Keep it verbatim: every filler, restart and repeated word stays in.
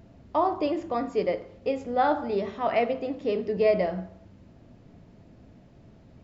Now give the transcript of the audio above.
All things considered it's lovely how everything came together